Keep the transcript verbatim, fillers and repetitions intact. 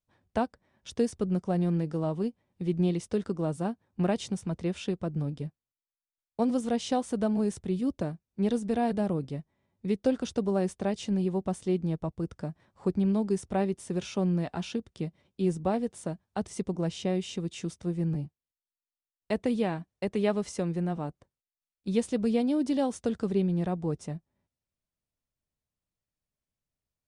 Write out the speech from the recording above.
так, что из-под наклоненной головы виднелись только глаза, мрачно смотревшие под ноги. Он возвращался домой из приюта, не разбирая дороги, ведь только что была истрачена его последняя попытка хоть немного исправить совершенные ошибки и избавиться от всепоглощающего чувства вины. «Это я, это я во всем виноват. Если бы я не уделял столько времени работе,